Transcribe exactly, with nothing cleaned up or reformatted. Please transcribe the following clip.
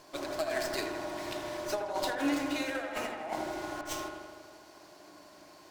what the planners do. So we'll turn the computer on.